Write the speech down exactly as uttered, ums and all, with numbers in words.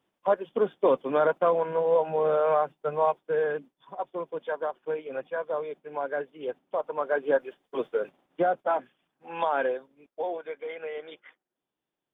Haideți prostotul. Ne arăta un om astă noapte absolut tot ce avea făină, ce aveau ei prin magazie, toată magazia distrusă. Piața mare, ou de găină e mic.